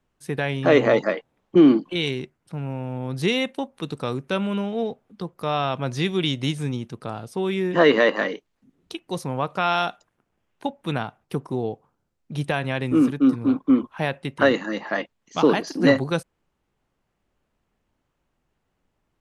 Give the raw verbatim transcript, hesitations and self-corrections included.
世代はいはいの、はい。うん。で、その J-ジェーポップ とか歌物をとか、まあ、ジブリ、ディズニーとか、そういうはいはいはい。結構その若、ポップな曲をギターにアレンジするっうんうんていうのがうんうん。流行ってはいて、はいはい。まあ流行ってるそうですね。というか僕が